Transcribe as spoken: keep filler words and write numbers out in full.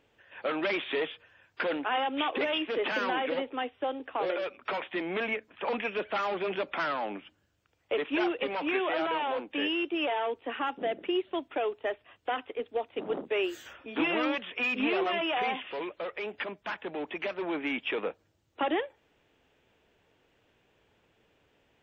and racist can... I am not racist, and neither up, is my son, Colin. Uh, costing millions, hundreds of thousands of pounds. If, if you if you allow the E D L to have their peaceful protest, that is what it would be. The you, words E D L U A F, and peaceful are incompatible together with each other. Pardon?